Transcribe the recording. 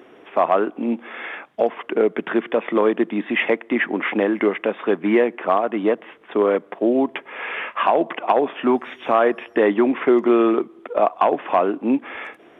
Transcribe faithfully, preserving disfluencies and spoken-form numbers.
Verhalten. Oft äh, betrifft das Leute, die sich hektisch und schnell durch das Revier, gerade jetzt zur Brut, Hauptausflugszeit der Jungvögel äh, aufhalten.